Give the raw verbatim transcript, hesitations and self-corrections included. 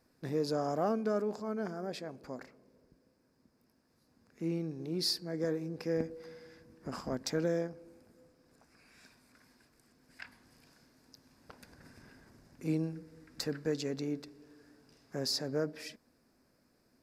هزاران داروخانه همش هم پر. این نیست مگر اینکه به خاطر این طب جدید و سبب